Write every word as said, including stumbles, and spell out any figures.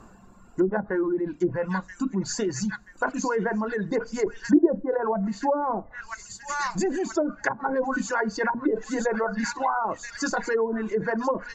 Yo y a fait l'événement, tout le monde saisi. Parce que son événement, il défier, il défier les lois de l'histoire. dix-huit cent quatre, la révolution haïtienne a défié les lois de l'histoire. C'est ça que fait l'événement.